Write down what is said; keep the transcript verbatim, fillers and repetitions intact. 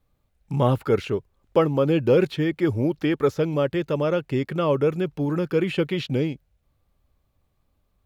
માફ કરશો, પણ મને ડર છે કે હું તે પ્રસંગ માટે તમારા કેકના ઓર્ડરને પૂર્ણ કરી શકીશ નહીં.